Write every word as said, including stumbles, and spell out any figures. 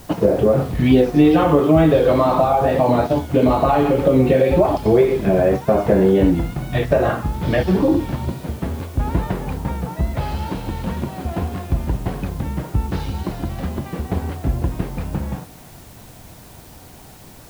C'est à toi. Puis, est-ce que les gens ont besoin de commentaires, d'informations supplémentaires, ils peuvent communiquer avec toi? Oui, euh, Espace Canadien. Excellent. Merci beaucoup.